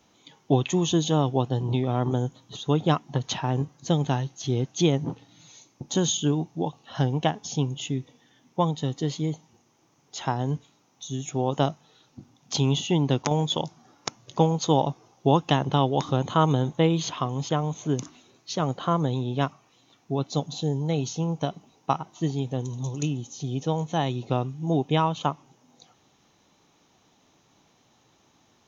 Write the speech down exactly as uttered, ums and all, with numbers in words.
我注视着我的女儿们所养的蝉正在结茧，这使我很感兴趣，望着这些蝉执着的勤训的工作工作我感到我和他们非常相似，像他们一样，我总是内心的把自己的努力集中在一个目标上。